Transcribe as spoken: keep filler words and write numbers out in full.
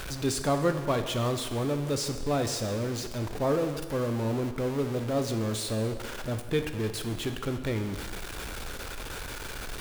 discovered by chance one of the supply sellers and quarreled for a moment over the dozen or so of titbits which it contained.